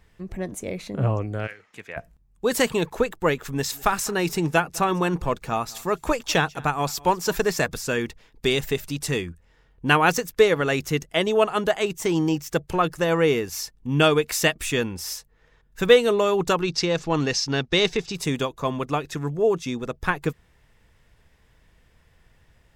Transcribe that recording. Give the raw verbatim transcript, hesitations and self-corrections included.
pronunciation. Oh no, give it. We're taking a quick break from this fascinating That Time When podcast for a quick chat about our sponsor for this episode, Beer fifty-two. Now, as it's beer related, anyone under eighteen needs to plug their ears. No exceptions. For being a loyal W T F one listener, beer fifty-two dot com would like to reward you with a pack of